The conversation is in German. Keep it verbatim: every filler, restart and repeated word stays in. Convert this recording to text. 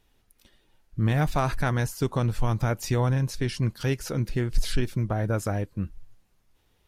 Mehrfach kam es zu Konfrontationen zwischen Kriegs- und Hilfsschiffen beider Seiten.